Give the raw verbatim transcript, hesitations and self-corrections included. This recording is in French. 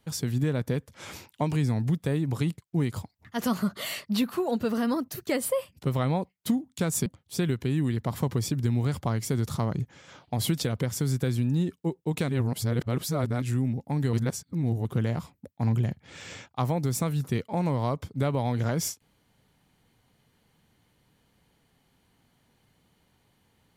se vider la tête en brisant bouteilles, briques ou écrans. Attends, du coup, on peut vraiment tout casser ? On peut vraiment tout casser. Tu sais, le pays où il est parfois possible de mourir par excès de travail. Ensuite, il a percé aux États-Unis aucun ou colère en anglais, avant de s'inviter en Europe, d'abord en Grèce.